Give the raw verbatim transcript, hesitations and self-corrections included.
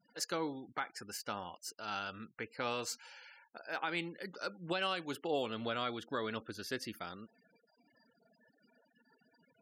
let's go back to the start, um, because, I mean, when I was born and when I was growing up as a City fan,